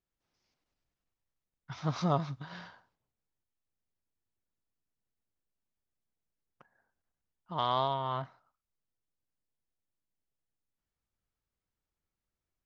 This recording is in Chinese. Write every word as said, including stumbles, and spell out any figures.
哈哈，啊，